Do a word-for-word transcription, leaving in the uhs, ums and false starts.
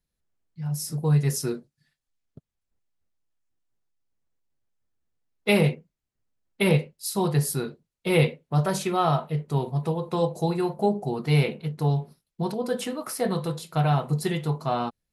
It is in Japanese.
いや、すごいです。ええ、ええ、そうです。ええ、私は、えっと、もともと工業高校で、えっと、もともと中学生の時から物理とか